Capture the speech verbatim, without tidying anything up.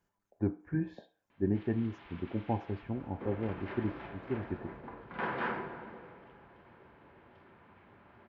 De plus, des mécanismes de compensation en faveur des collectivités ont été créés.